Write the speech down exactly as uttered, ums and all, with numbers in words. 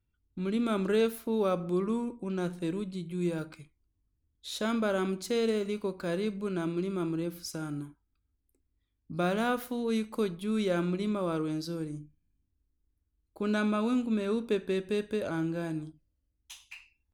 Mlima mrefu wa buluu una theluji juu yake. Shamba la mchele liko karibu na mlima mrefu sana. Barafu iko juu ya mlima wa Rwenzori. Kuna mawingu meupe pepepe angani.